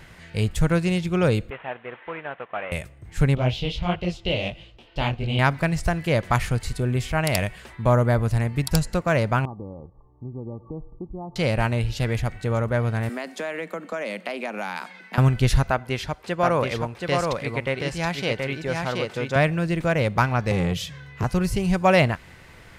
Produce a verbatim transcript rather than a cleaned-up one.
এই ছোট জিনিসগুলোই পেসারদের পরিণত করে। শনিবার শেষ হওয়া টেস্টে চার দিনে আফগানিস্তানকে পাঁচশো ছিচল্লিশ রানের বড় ব্যবধানে বিধ্বস্ত করে বাংলাদেশ। নিজেদের টেস্ট ইতিহাসে রানের হিসাবে সবচেয়ে বড় ব্যবধানে ম্যাচ জয়ের রেকর্ড করে টাইগাররা। এমনকি শতাব্দীর সবচেয়ে বড় এবং বড় ক্রিকেটের ইতিহাসে তৃতীয় সর্বোচ্চ জয়ের নজির করে বাংলাদেশ। হাথুরু সিংহে বলেন,